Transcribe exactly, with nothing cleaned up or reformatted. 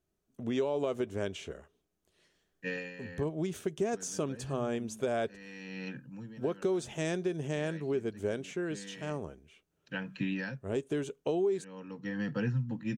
We all love adventure. Eh, but we forget sometimes that eh, what goes hand in hand with adventure is challenge. Right? There's always